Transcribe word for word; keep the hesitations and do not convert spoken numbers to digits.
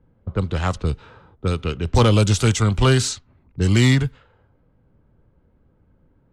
them to have to, the, the, they put a legislature in place, they lead,